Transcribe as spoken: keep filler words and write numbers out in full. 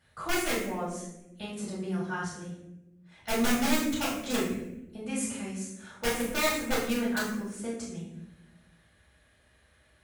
"'Course it was," answered Emile heartily. "And my name topped you, in this case, was the thought of what you and Uncle said to me."